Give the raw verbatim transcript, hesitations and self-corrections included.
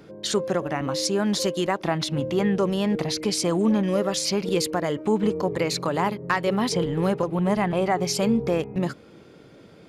Su programación seguirá transmitiendo mientras que se unen nuevas series para el público preescolar. Además, el nuevo Boomerang era decente, mejor